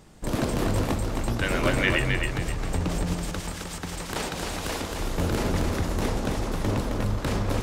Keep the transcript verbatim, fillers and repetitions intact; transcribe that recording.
Standing like an idiot, an idiot, an idiot.